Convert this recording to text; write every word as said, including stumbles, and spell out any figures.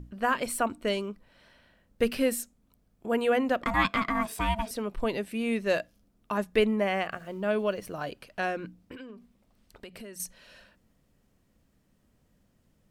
that is something, because when you end up and I, and I say this from a point of view that I've been there and I know what it's like, um, because